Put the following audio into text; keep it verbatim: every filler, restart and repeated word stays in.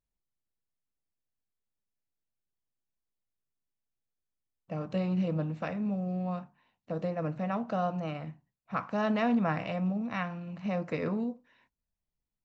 Đầu tiên thì mình phải mua đầu tiên là mình phải nấu cơm nè, hoặc á, nếu như mà em muốn ăn theo kiểu